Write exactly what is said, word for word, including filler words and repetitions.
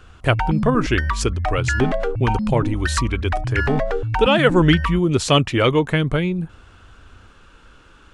"Captain Pershing," said the president when the party was seated at the table, "did I ever meet you in the Santiago campaign?"